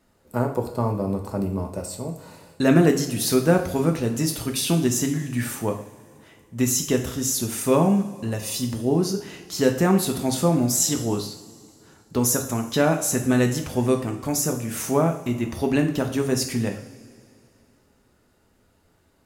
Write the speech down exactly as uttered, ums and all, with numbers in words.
important dans notre alimentation. La maladie du soda provoque la destruction des cellules du foie. Des cicatrices se forment, la fibrose, qui à terme se transforme en cirrhose. Dans certains cas, cette maladie provoque un cancer du foie et des problèmes cardiovasculaires.